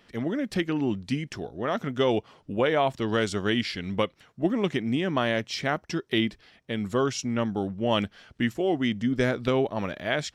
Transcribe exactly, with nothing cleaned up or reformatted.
And we're going to take a little detour. We're not going to go way off the reservation, but we're going to look at Nehemiah chapter eight and verse number one. Before we do that, though, I'm going to ask